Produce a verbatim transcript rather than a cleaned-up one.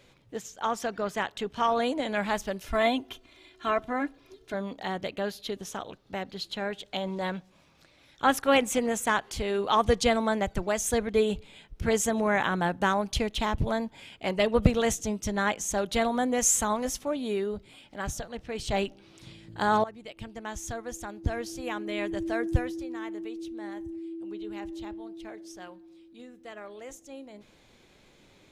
This also goes out to Pauline and her husband Frank Harper from uh, that goes to the Salt Lake Baptist Church. And um, let's go ahead and send this out to all the gentlemen at the West Liberty Prison where I'm a volunteer chaplain, and they will be listening tonight. So, gentlemen, this song is for you, and I certainly appreciate uh, all of you that come to my service on Thursday. I'm there the third Thursday night of each month, and we do have chapel and church. So, you that are listening and